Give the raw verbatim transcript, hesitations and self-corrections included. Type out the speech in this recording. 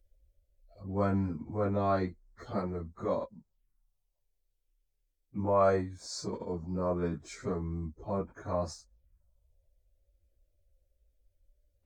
when when I kind of got my sort of knowledge from podcasts,